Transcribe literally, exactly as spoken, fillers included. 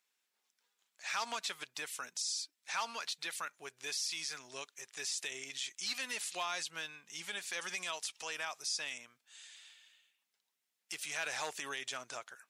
how much of a difference, how much different would this season look at this stage, even if Wiseman, even if everything else played out the same, if you had a healthy Ray John Tucker?